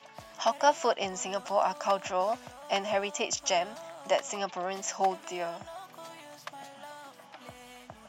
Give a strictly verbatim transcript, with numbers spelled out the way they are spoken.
Hawker food in Singapore are cultural and heritage gem that Singaporeans hold dear.